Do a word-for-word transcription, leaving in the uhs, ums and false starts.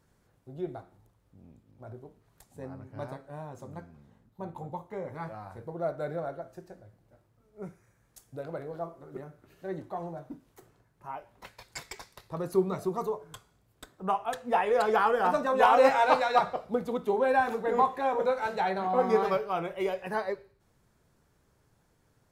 ยื่นบัตรมาถึงปุ๊บเซ็นมาจากสำนักมันคงบล็อกเกอร์นะเสร็จปุ๊บเดินเข้ามาก็เช็ดๆหน่อยเดินเข้าไปนี่ก็เดี๋ยวแล้วก็หยิบกล้องขึ้นมาถ่ายทำเป็นซูมหน่อยซูมเข้าซูมดอกใหญ่เลยเหรอยาวเลยเหรอต้องยาวๆเลยอ่ะแล้วยาวๆมึงจู่ๆไม่ได้มึงเป็นบล็อกเกอร์มึงต้องอันใหญ่หน่อยต้องยืนไปก่อนเลยไอ้ไอ้ถ้าไอ้